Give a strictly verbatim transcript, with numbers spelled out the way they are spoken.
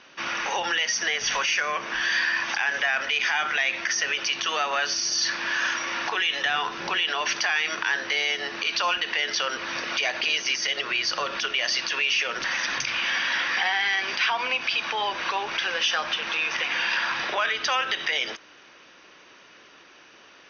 homelessness for sure, and um, they have like seventy-two hours cooling down, cooling off time, and then it all depends on their cases anyways, or to their situation. And how many people go to the shelter, do you think? Well, it all depends.